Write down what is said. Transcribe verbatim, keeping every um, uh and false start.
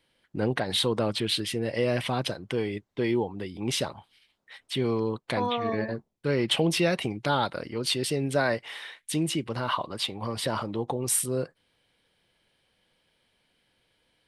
能感受到就是现在 A I 发展对对于我们的影响，就感觉哦，对冲击还挺大的，尤其是现在经济不太好的情况下，很多公司